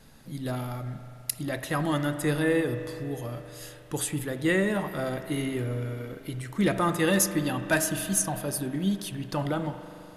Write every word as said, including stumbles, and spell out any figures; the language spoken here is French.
Il a, il a clairement un intérêt pour poursuivre la guerre euh, et, euh, et du coup il n'a pas intérêt à ce qu'il y ait un pacifiste en face de lui qui lui tende la main.